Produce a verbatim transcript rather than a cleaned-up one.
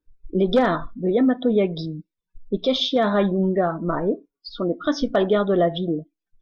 Les gares de Yamato-Yagi et Kashiharayunga-mae sont les principales gares de la ville.